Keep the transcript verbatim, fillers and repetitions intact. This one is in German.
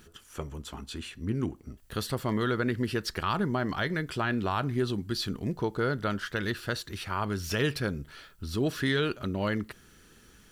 fünfundzwanzig Minuten. Christopher Möhle, wenn ich mich jetzt gerade in meinem eigenen kleinen Laden hier so ein bisschen umgucke, dann stelle ich fest, ich habe selten so viel neuen